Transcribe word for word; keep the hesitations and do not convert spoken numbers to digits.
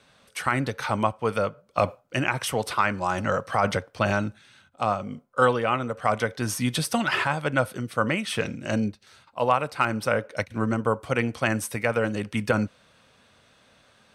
trying to come up with a, a an actual timeline or a project plan um, early on in the project is you just don't have enough information. And a lot of times I, I can remember putting plans together and they'd be done